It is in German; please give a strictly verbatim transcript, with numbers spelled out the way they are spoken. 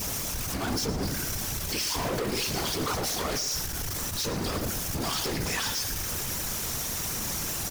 Mein Sohn, ich frage nicht nach dem Kaufpreis, sondern nach dem Wert.